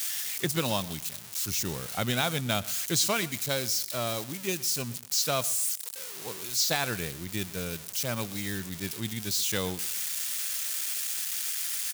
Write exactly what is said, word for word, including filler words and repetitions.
It's been a long weekend, for sure. I mean, I've been, uh, it's funny because uh, we did some stuff uh, Saturday. We did the Channel Weird. We did, we do this show